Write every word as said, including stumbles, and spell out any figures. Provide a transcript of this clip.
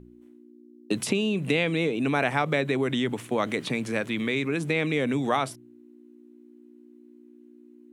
the team damn near, no matter how bad they were the year before, I get changes have to be made, but it's damn near a new roster.